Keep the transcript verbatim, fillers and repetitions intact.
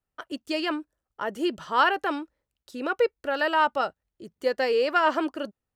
इत्ययम् अधिभारतं किमपि प्रललाप इत्यत एव अहं क्रुद्धः।